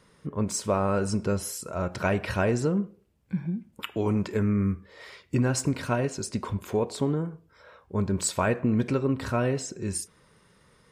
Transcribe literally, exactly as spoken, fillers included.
Und zwar sind das äh, drei Kreise. Mhm. Und im innersten Kreis ist die Komfortzone und im zweiten mittleren Kreis ist